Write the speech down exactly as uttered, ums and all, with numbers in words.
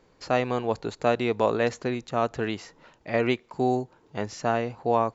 assignment was to study about Leslie Charteris Eric Khoo and Sai Hua